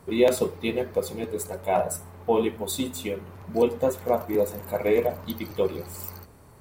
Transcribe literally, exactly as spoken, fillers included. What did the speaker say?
Frías obtiene actuaciones destacadas, pole position, vueltas rápidas en carrera y victorias.